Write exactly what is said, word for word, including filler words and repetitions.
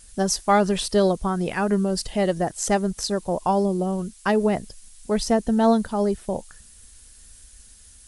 Thus farther still upon the outermost head of that seventh circle all alone, I went, where sat the melancholy folk.